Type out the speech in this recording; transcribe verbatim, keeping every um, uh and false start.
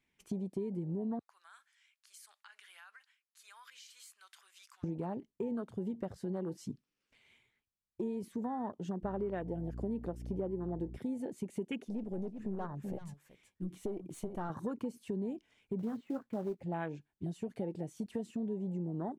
activités, des moments communs qui sont agréables, qui enrichissent notre vie conjugale et notre vie personnelle aussi. Et souvent, j'en parlais la dernière chronique, lorsqu'il y a des moments de crise, c'est que cet équilibre n'est plus là en fait. Donc c'est, c'est à re-questionner, et bien sûr qu'avec l'âge, bien sûr qu'avec la situation de vie du moment,